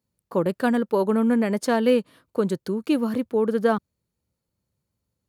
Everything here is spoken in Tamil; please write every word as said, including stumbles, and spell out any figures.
கொடைக்கானல் போகணும்னு நெனச்சாலே கொஞ்சம் தூக்கி வாரிப் போடுது தான்.